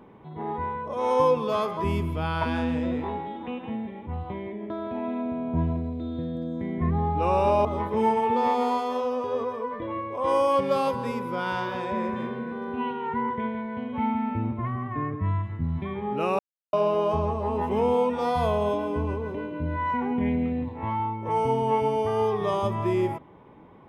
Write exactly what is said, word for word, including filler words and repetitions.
Oh, love divine, love, oh love, oh love divine, love, oh love, oh love divine.